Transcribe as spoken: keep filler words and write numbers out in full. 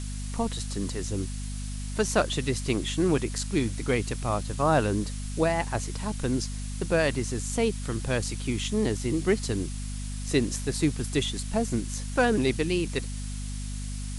Protestantism, for such a distinction would exclude the greater part of Ireland, where, as it happens, the bird is as safe from persecution as in Britain, since the superstitious peasants firmly believe that